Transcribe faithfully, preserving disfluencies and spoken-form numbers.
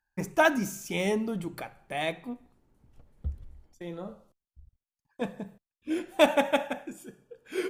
¿Está diciendo yucateco? Sí, ¿no? Sí.